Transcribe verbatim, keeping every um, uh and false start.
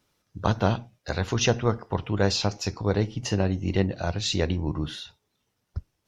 Bata, errefuxiatuak portura ez sartzeko eraikitzen ari diren harresiari buruz.